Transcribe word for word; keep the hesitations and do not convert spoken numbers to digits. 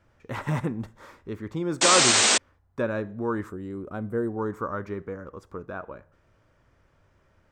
And if your team is garbage, then I worry for you. I'm very worried for R J Barrett. Let's put it that way.